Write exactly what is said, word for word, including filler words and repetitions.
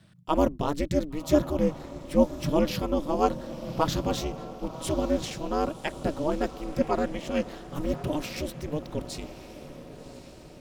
আমার বাজেটের বিচার করে চোখ ঝলসানো হওয়ার পাশাপাশি উচ্চমানের সোনার একটা গয়না কিনতে পারার বিষয়ে আমি একটু অস্বস্তি বোধ করছি।